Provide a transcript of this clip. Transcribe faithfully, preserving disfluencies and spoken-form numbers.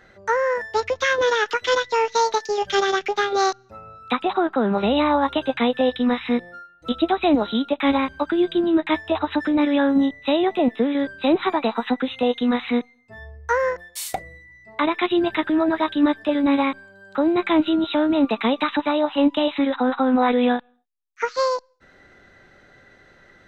おー、ベクターなら後から調整できるから楽だね。縦方向もレイヤーを分けて描いていきます。一度線を引いてから奥行きに向かって細くなるように制御点ツール、線幅で細くしていきます。おー。あらかじめ描くものが決まってるなら、こんな感じに正面で描いた素材を変形する方法もあるよ。ほへー。